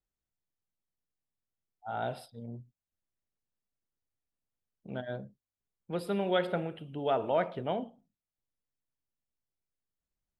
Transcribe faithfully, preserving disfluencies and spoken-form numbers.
Ah, sim. Né? Você não gosta muito do Alok, não?